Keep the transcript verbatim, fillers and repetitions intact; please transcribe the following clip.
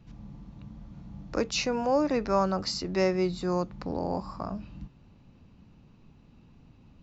почему ребенок себя ведет плохо